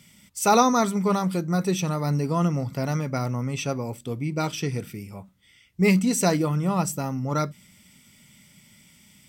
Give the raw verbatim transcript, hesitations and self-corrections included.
سلام عرض میکنم خدمت شنوندگان محترم برنامه شب آفتابی بخش حرفه‌ای ها. مهدی سیاحنیا هستم، مربی